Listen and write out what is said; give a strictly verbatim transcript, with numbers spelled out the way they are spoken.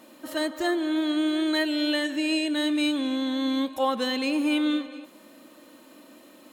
فَتَنَّ الَّذِينَ مِن قَبْلِهِمْ